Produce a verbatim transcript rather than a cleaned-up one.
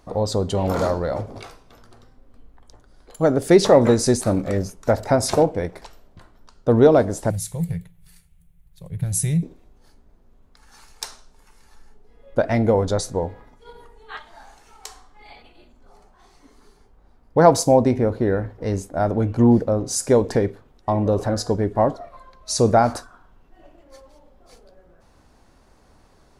Also join with our rail. Okay, the feature of this system is that telescopic. The rail leg is telescopic. So you can see the angle adjustable. We have small detail here is that we glued a scale tape on the telescopic part so that